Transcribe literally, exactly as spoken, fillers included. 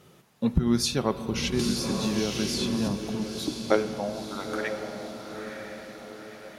On peut aussi rapprocher de ces divers récits un conte allemand de la collecte.